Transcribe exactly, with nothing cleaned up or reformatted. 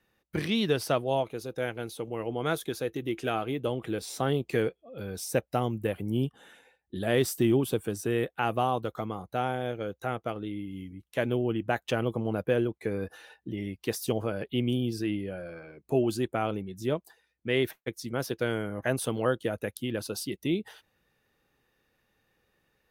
pris de savoir que c'était un ransomware. Au moment où ça a été déclaré, donc le cinq euh, septembre dernier, la S T O se faisait avare de commentaires, euh, tant par les canaux, les back channels, comme on appelle, que les questions euh, émises et euh, posées par les médias. Mais effectivement, c'est un ransomware qui a attaqué la société.